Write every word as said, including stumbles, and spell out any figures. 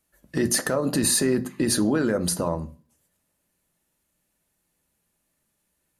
Its county seat is Williamstown.